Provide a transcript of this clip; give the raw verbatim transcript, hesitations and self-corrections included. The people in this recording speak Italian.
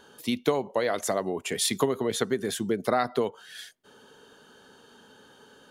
Tito poi alza la voce, siccome come sapete è subentrato